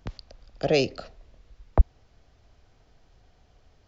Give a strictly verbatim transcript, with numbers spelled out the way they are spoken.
рейк